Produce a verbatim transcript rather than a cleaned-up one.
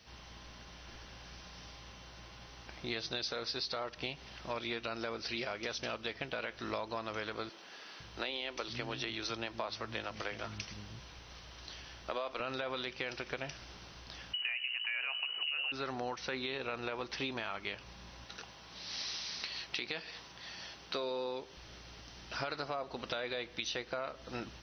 ये इसने service start की और ये रन लेवल थ्री आ गया। इसमें आप देखें डायरेक्ट लॉग ऑन अवेलेबल नहीं है, बल्कि मुझे यूज़र नेम पासवर्ड देना पड़ेगा। अब आप रन लेवल लिख के एंटर करें। यूज़र मोड से ये रन लेवल थ्री में आ गया। ठीक है, तो हर दफ़ा आपको बताएगा एक पीछे का